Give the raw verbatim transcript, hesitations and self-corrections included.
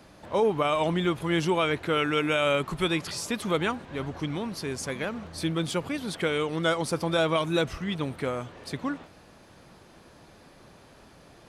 Oh bah hormis le premier jour avec euh, le, la coupure d'électricité, tout va bien. Il y a beaucoup de monde, c'est agréable. C'est une bonne surprise parce qu'on on s'attendait à avoir de la pluie, donc euh, c'est cool.